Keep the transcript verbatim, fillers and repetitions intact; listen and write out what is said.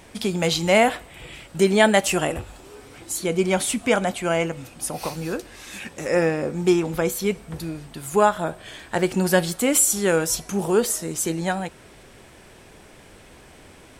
et imaginaire des liens naturels. S'il y a des liens supernaturels, c'est encore mieux. Euh, mais on va essayer de, de voir avec nos invités si, euh, si pour eux, ces, ces liens